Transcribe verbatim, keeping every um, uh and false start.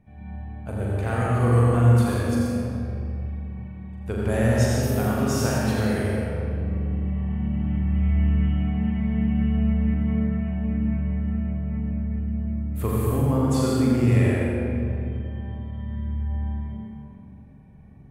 and the Karakura Mountains, the bears have found a sanctuary. For four months of the year,